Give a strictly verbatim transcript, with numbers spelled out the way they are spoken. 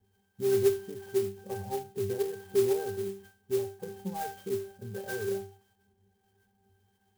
University schools are home to various sororities who have personalized troops in the area.